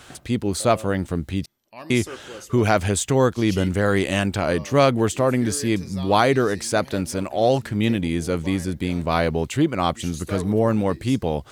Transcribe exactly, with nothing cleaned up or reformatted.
people suffering from P T S D who have historically been very anti-drug. We're starting to see wider acceptance in all communities of these as being viable treatment options because more and more people